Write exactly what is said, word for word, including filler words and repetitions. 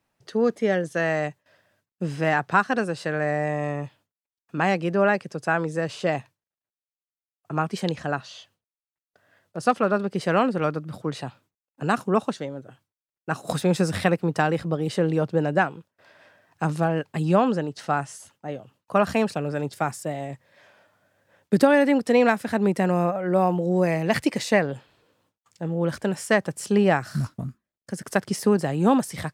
פיתו אותי על זה, והפחד הזה של מה יגידו אולי כתוצאה מזה שאמרתי שאני חלש. בסוף להודות בכישלון זה להודות בחולשה. אנחנו לא חושבים את זה. אנחנו חושבים שזה חלק מתהליך בריא של להיות בן אדם. אבל היום זה נתפס, היום. כל החיים שלנו זה נתפס. אה, בתור ילדים קטנים לאף אחד מאיתנו לא אמרו, אה, לך תיכשל. אמרו, לך תנסה, תצליח. נכון. כזה קצת כיסו את זה. היום השיחה